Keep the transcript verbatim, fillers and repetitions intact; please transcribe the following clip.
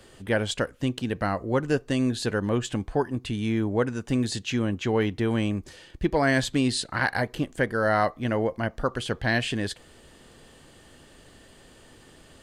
You've got to start thinking about what are the things that are most important to you? What are the things that you enjoy doing? People ask me, I, I can't figure out, you know, what my purpose or passion is.